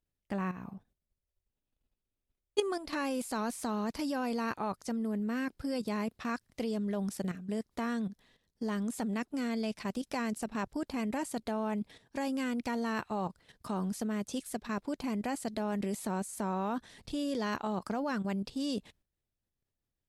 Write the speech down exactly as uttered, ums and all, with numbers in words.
กล่าวที่เมืองไทยสสทยอยลาออกจำนวนมากเพื่อย้ายพรรคเตรียมลงสนามเลือกตั้งหลังสำนักงานเลขาธิการสภาผู้แทนราษฎรรายงานการลาออกของสมาชิกสภาผู้แทนราษฎรหรือสสที่ลาออกระหว่างวันที่